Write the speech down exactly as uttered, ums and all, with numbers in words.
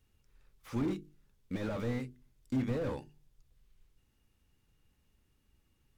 Fui, me lavé y veo.